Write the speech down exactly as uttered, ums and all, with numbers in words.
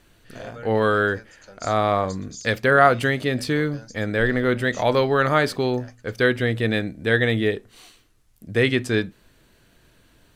Yeah. Or um, if they're out drinking too, and they're gonna go drink, although we're in high school, if they're drinking and they're gonna get, they get to